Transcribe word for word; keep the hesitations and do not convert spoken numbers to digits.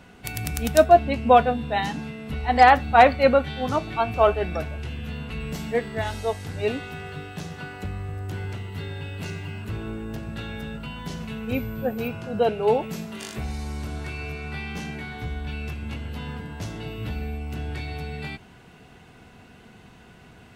Heat up a thick bottom pan and add five tablespoons of unsalted butter, one hundred grams of milk. Keep the heat to the low.